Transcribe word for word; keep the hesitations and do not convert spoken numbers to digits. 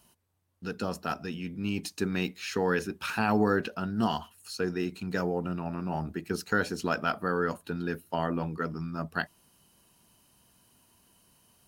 that does that, that you need to make sure is it powered enough so that you can go on and on and on, because curses like that very often live far longer than the practice.